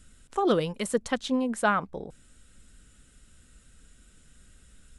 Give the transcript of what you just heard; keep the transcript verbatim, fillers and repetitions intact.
Following is a touching example.